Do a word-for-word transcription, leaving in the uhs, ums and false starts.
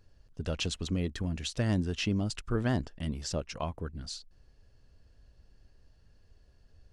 The Duchess was made to understand that she must prevent any such awkwardness.